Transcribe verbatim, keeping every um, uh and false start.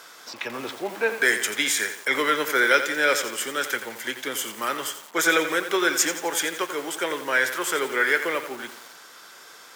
y que no les cumplen. De hecho, dice, el gobierno federal tiene la solución a este conflicto en sus manos, pues el aumento del cien por ciento que buscan los maestros se lograría con la publicación